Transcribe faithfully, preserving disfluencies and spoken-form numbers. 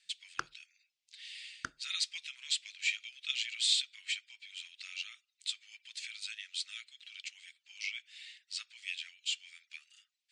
z powrotem. Zaraz potem rozpadł się ołtarz i rozsypał się popiół z ołtarza, co było potwierdzeniem znaku, który człowiek Boży zapowiedział słowem Pana.